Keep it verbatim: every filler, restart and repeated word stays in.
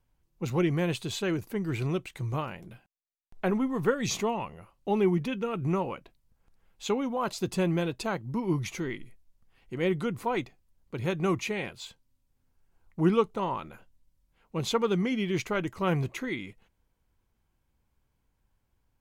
was what he managed to say with fingers and lips combined. And we were very strong, only we did not know it. So we watched the ten men attack Boogstree. He made a good fight, but he had no chance. We looked on. When some of the meat-eaters tried to climb the tree,